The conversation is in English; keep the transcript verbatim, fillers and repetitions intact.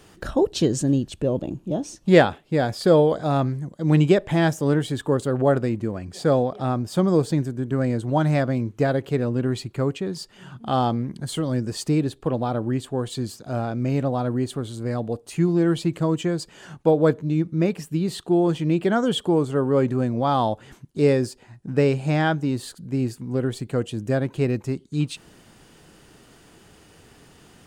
coaches in each building, yes? Yeah, yeah. So um, when you get past the literacy scores, or what are they doing? So um, some of those things that they're doing is, one, having dedicated literacy coaches. Um, certainly the state has put a lot of resources, uh, made a lot of resources available to literacy coaches. But what you, makes these schools unique, and other schools that are really doing well, is they have these these literacy coaches dedicated to each